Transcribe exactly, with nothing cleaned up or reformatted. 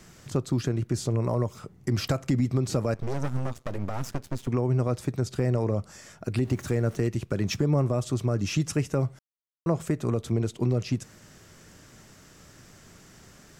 zwar zuständig bist, sondern auch noch im Stadtgebiet Münsterwald mehr Sachen machst. Bei den Baskets bist du, glaube ich, noch als Fitnesstrainer oder Athletiktrainer tätig. Bei den Schwimmern warst du es mal, die Schiedsrichter noch fit oder zumindest unseren Schiedsrichter.